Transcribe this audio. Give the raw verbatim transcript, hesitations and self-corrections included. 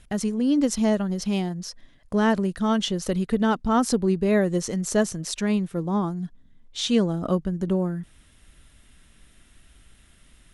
as he leaned his head on his hands, gladly conscious that he could not possibly bear this incessant strain for long. Sheila opened the door.